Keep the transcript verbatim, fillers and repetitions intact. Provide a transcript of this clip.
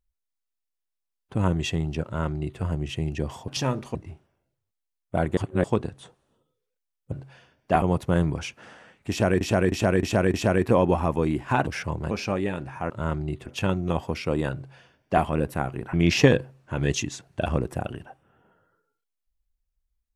تو همیشه اینجا امنی، تو همیشه اینجا خود چند خودی. برگرد خودت. در مطمئن باش که شرایط شرایط شرایط شرایط شرایط آب و هوایی هر خوشایند، هر امنی تو چند ناخوشایند در حال تغییر. همیشه همه چیز در حال تغییره.